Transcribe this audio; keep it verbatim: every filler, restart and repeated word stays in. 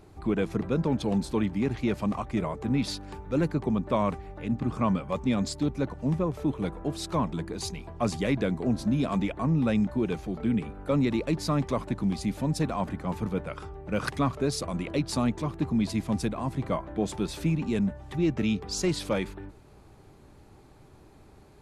Kode verbind ons ons tot die weergee van akkurate nuus, billike kommentaar en programme wat nie aanstootlik, onwelvoeglik of skadelik is nie. As jy dink ons nie aan die aanlyn kode voldoen nie, kan jy die Uitsaai Klagtekommissie van Suid-Afrika verwittig. Rig klagtes aan die Uitsaai Klagtekommissie van Suid-Afrika, posbus vier een twee drie ses vyf